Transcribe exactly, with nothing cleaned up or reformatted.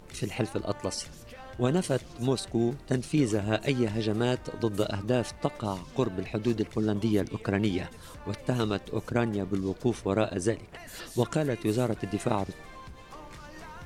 في الحلف الأطلسي، ونفت موسكو تنفيذها أي هجمات ضد أهداف تقع قرب الحدود البولندية الأوكرانية، واتهمت أوكرانيا بالوقوف وراء ذلك. وقالت وزارة الدفاع